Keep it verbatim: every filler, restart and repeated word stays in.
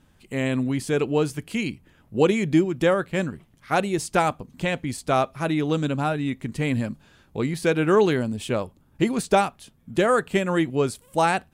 and we said it was the key. What do you do with Derrick Henry? How do you stop him? Can't be stopped. How do you limit him? How do you contain him? Well, you said it earlier in the show. He was stopped. Derrick Henry was flat